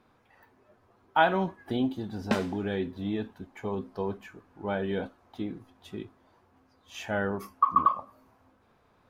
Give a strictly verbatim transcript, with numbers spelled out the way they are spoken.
I don't think it's a good idea to throw touch radioactivity shrapnel.